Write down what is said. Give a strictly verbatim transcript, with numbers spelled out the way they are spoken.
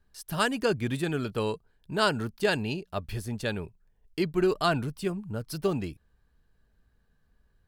స్థానిక గిరిజనులతో నా నృత్యాన్ని అభ్యసించాను, ఇప్పుడు ఆ నృత్యం నచ్చుతోంది.